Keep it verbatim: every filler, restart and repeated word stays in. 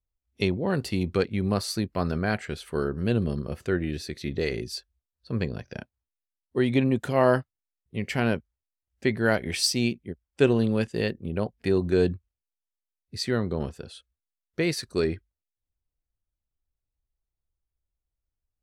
a warranty, but you must sleep on the mattress for a minimum of thirty to sixty days, something like that. Or you get a new car, you're trying to figure out your seat, you're fiddling with it, and you don't feel good. You see where I'm going with this? Basically,